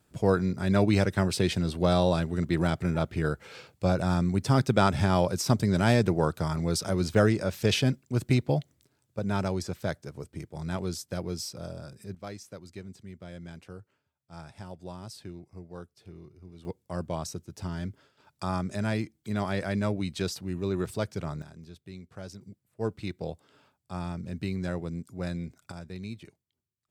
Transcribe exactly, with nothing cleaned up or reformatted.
important. I know we had a conversation as well. I, we're going to be wrapping it up here, but um, we talked about how it's something that I had to work on. Was I was very efficient with people, but not always effective with people, and that was that was uh, advice that was given to me by a mentor, uh, Hal Bloss, who who worked who who was our boss at the time. Um, and I, you know, I, I know we just we really reflected on that and just being present for people um, and being there when when uh, they need you.